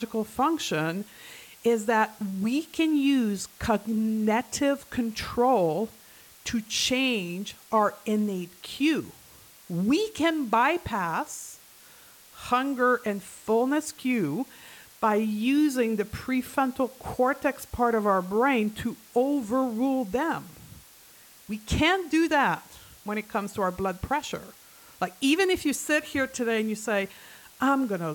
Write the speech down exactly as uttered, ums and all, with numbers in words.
function is that we can use cognitive control to change our innate cue. We can bypass hunger and fullness cue by using the prefrontal cortex part of our brain to overrule them. We can't do that when it comes to our blood pressure. Like, even if you sit here today and you say, I'm going to